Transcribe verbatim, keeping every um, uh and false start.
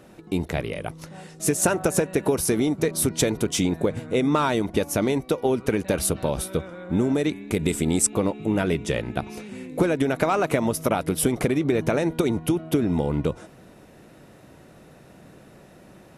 in carriera. sessantasette corse vinte su centocinque e mai un piazzamento oltre il terzo posto, numeri che definiscono una leggenda. Quella di una cavalla che ha mostrato il suo incredibile talento in tutto il mondo.